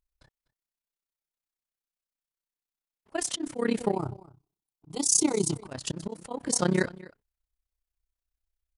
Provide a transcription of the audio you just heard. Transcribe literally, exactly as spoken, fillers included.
Question forty-four. This series of questions will focus on your